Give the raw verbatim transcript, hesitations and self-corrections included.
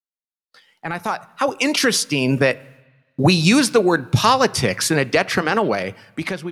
And I thought, how interesting that we use the word politics in a detrimental way because we